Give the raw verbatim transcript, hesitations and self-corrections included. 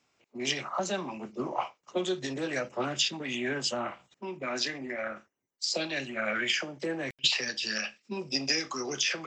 이제 하자는 것도 그저 딘들이야 보나 친구 이해서 나중에 산에야 리숑 때문에 체제 딘데 그거 친구